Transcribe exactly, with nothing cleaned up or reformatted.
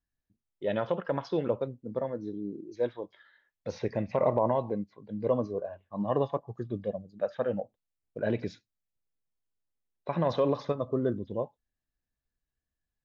يعني يعتبر كان محسوم لو كان بيراميدز ال- زي الفل. بس كان فرق اربع نقط بين بين بيراميدز والاهلي. فالنهارده فاركو كسب بيراميدز بقت فرق نقطه، والاهلي كسب. فاحنا ما شاء الله خسرنا كل البطولات.